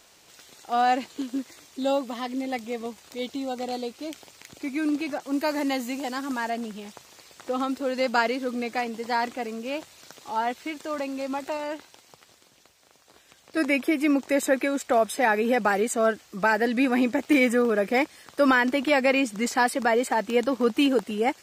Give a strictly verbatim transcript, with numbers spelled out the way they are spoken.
और लोग भागने लग गए वो पेटी वगैरह लेके, क्योंकि उनके उनका घर नज़दीक है ना, हमारा नहीं है। तो हम थोड़ी देर बारिश रुकने का इंतज़ार करेंगे और फिर तोड़ेंगे मटर। तो देखिए जी, मुक्तेश्वर के उस टॉप से आ गई है बारिश और बादल भी वहीं पर तेज हो रखे हैं। तो मानते कि अगर इस दिशा से बारिश आती है तो होती होती है,